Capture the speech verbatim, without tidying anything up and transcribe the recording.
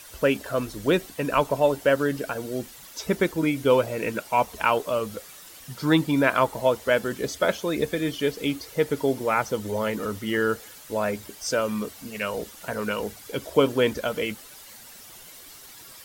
plate comes with an alcoholic beverage, I will typically go ahead and opt out of drinking that alcoholic beverage, especially if it is just a typical glass of wine or beer, like some, you know, I don't know, equivalent of a